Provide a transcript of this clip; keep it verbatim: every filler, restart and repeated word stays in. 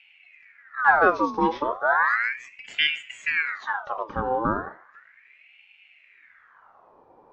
Registration to become more